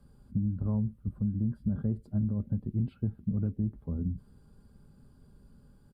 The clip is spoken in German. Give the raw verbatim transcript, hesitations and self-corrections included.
den Raum für von links nach rechts angeordnete Inschriften oder Bildfolgen.